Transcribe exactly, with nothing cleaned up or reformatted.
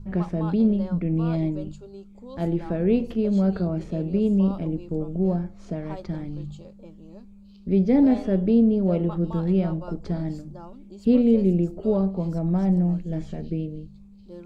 miaka sabini duniani. Alifariki mwaka wa sabini alipougua saratani. Vijana sabini walihudhuria mkutano. Hili lilikuwa kongamano la sabini.